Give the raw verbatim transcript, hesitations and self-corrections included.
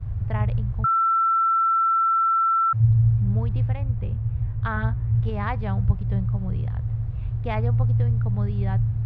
entrar en muy diferente a que haya un poquito de incomodidad, que haya un poquito de incomodidad